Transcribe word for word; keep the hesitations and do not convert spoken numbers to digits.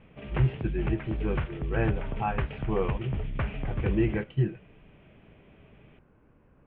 Liste des épisodes de Red Ice World après Mega Kill.